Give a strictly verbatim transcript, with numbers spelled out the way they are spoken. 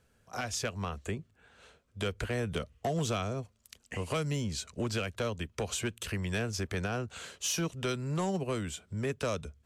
assermenté de près de onze heures, remise au directeur des poursuites criminelles et pénales sur de nombreuses méthodes